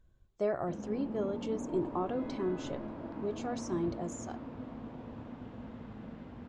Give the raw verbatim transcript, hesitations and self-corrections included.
There are three villages in Otto Township which are signed as such.